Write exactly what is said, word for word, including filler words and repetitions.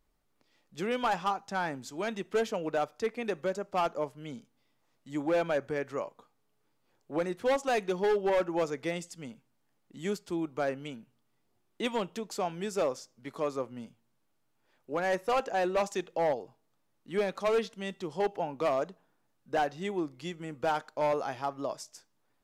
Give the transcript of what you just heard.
During my hard times, when depression would have taken the better part of me, you were my bedrock. When it was like the whole world was against me, you stood by me, even took some measures because of me. When I thought I lost it all, you encouraged me to hope on God that He will give me back all I have lost.